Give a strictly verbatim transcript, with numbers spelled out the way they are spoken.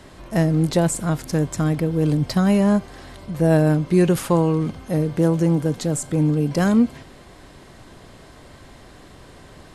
Um, just after Tiger Wheel and Tire, the beautiful uh, building that just been redone.